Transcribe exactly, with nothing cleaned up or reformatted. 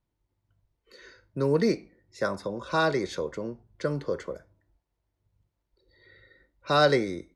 努力想从哈利手中挣脱出来。哈利